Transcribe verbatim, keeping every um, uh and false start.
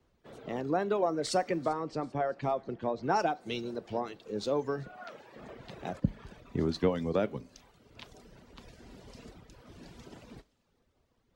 And Lendl on the second bounce, umpire Kaufman calls not up, meaning the point is over. He was going with Edwin.